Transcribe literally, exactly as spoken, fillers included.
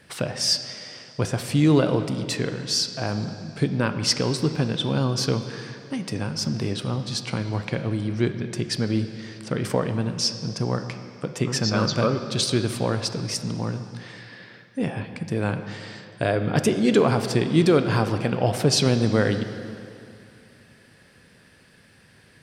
this with a few little detours, um, putting that wee skills loop in as well. So I might do that someday as well, just try and work out a wee route that takes maybe thirty, forty minutes into work, but takes in that bit just through the forest, at least in the morning. Yeah, I could do that. Um, I think you don't have to, you don't have like an office or anywhere you